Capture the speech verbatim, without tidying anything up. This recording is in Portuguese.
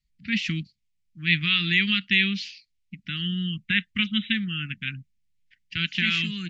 Fechou. Valeu, Matheus. Então, até a próxima semana, cara. Tchau, tchau. Fechou.